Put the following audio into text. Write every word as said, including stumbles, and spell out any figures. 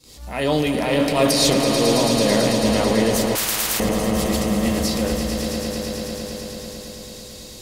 I only, I applied to Circle on there, and then I waited for fifteen minutes. Uh,